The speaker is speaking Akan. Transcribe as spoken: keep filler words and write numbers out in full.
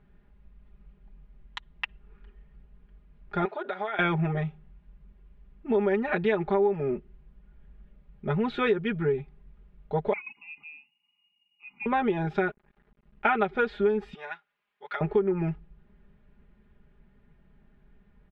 Kanko da hɔ a ɛhome. Mmom ɛnyɛ adeɛ nkwa wɔ mu. N'ahosuo yɛ bibire, kɔkɔɔ. Mma mmiɛnsa a n'afasuo nsia wɔ kanko no mu.